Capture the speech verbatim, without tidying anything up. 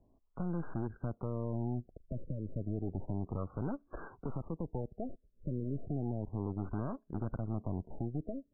Καλώς ήρθατε, Πασχάλη Σαδιερίδη στο μικρόφωνο και σε αυτό το podcast θα μιλήσουμε με ορθολογισμό για πράγματα ανεξήγητα